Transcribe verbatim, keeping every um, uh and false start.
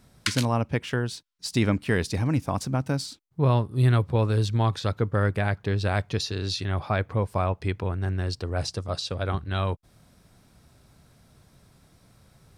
He's in a lot of pictures. Steve, I'm curious, do you have any thoughts about this? Well, you know, Paul, there's Mark Zuckerberg, actors, actresses, you know, high profile people, and then there's the rest of us. So I don't know.